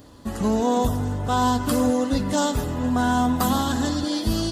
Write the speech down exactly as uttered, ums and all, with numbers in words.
Ko pa tuloy kang mamahalin.